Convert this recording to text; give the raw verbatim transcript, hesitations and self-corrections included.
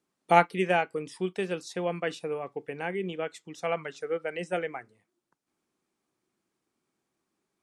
Va cridar a consultes el seu ambaixador a Copenhaguen i va expulsar l'ambaixador danès d'Alemanya.